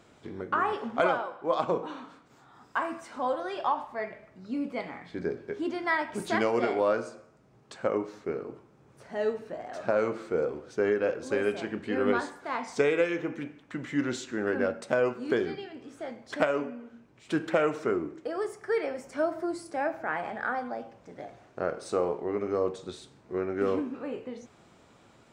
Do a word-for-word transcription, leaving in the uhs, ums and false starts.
I, whoa. Whoa. I totally offered you dinner. She did. He did not accept it. But you know what it, it was? Tofu. Tofu. Tofu. Say it at, say it at your computer. Your mustache. Say it at your com computer screen right now. Tofu. You didn't even, you said chicken. To tofu. It was good. It was tofu stir fry and I liked it. Alright, so we're gonna go to this, we're gonna go. Wait, there's.